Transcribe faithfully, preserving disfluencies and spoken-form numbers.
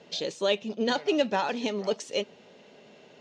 Like, nothing about him looks in